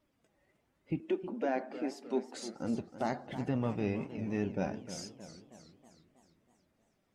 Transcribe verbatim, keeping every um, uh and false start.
He took back his books and packed them away in their bags.